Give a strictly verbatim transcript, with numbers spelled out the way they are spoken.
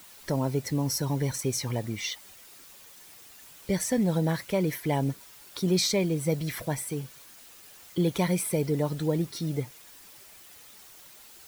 tant un vêtement se renversait sur la bûche. Personne ne remarqua les flammes qui léchaient les habits froissés, les caressaient de leurs doigts liquides.